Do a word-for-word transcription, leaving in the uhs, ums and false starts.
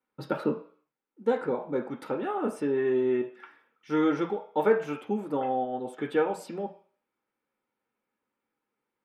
perso. D'accord, bah écoute, très bien, c'est je je com en fait, je trouve dans dans ce que tu avances, Simon